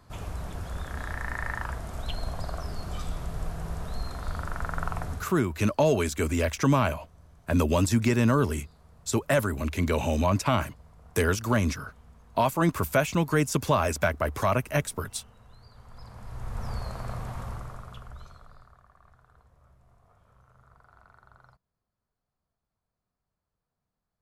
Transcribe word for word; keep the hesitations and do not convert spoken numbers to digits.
Crew can always go the extra mile, and the ones who get in early so everyone can go home on time. There's Grainger, offering professional-grade supplies backed by product experts.